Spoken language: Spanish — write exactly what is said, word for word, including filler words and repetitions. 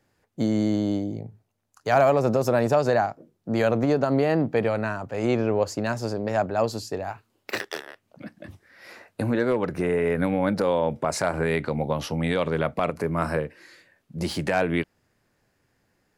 Y, y ahora verlos a todos organizados era divertido también, pero nada, pedir bocinazos en vez de aplausos era... Es muy loco porque en un momento pasás de como consumidor de la parte más de digital,